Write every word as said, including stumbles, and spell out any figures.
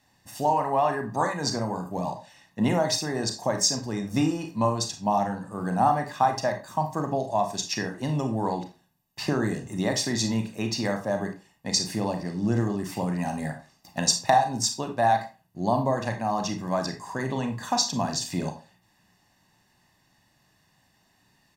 flowing well, your brain is going to work well. The Neo X three is quite simply the most modern, ergonomic, high-tech, comfortable office chair in the world, period. The X three's unique A T R fabric makes it feel like you're literally floating on air. And its patented split back lumbar technology provides a cradling, customized feel